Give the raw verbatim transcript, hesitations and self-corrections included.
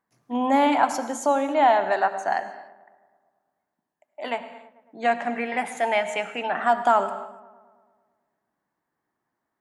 Nej, alltså det sorgliga är väl att så här, eller jag kan bli ledsen när jag ser skillnad. Hadal